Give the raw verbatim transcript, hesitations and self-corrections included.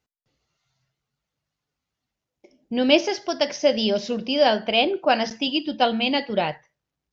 Només es pot accedir o sortir del tren quan estigui totalment aturat.